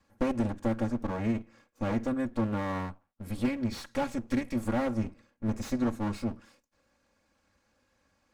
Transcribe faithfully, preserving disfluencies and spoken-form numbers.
πέντε λεπτά κάθε πρωί θα ήταν το να βγαίνεις κάθε τρίτη βράδυ με τη σύντροφό σου